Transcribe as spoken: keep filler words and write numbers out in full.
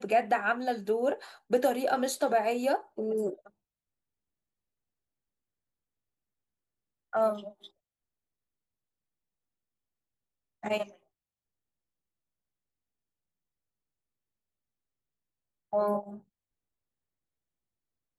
بجد عاملة الدور بطريقة مش طبيعية و... اه. أيوة. اه.